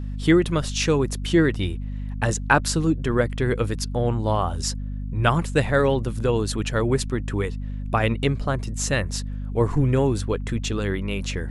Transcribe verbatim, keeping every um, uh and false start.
Here it must show its purity as absolute director of its own laws, not the herald of those which are whispered to it by an implanted sense or who knows what tutelary nature.